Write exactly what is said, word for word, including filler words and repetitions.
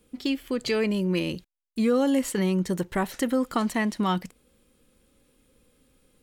Thank you for joining me. You're listening to the Profitable Content Marketing